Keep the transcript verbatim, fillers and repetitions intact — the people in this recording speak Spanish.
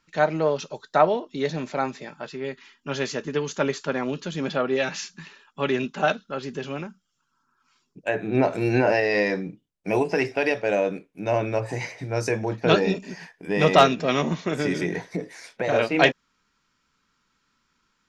Carlos octavo y es en Francia. Así que no sé si a ti te gusta la historia mucho, si me sabrías orientar o si te suena. Eh, no, no, eh, me gusta la historia, pero no, no sé, no sé mucho No, de, no de... tanto, ¿no? Sí, sí. Pero Claro, sí hay, me,